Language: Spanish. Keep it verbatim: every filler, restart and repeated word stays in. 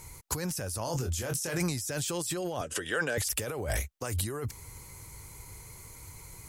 Quince has all the jet-setting essentials you'll want for your next getaway, like Europe.